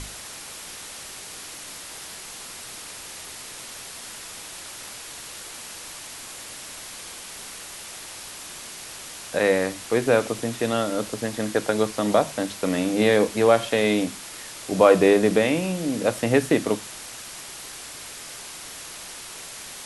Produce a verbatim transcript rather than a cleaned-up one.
É, pois é, eu tô sentindo, eu tô sentindo que ele tá gostando bastante também. E eu, eu achei o boy dele bem, assim, recíproco.